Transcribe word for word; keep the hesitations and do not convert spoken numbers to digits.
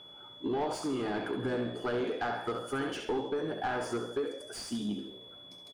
Wozniak then played at the French Open as the fifth seed.